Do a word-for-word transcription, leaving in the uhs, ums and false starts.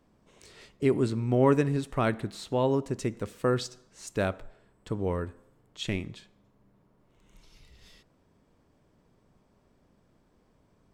It was more than his pride could swallow to take the first step toward change.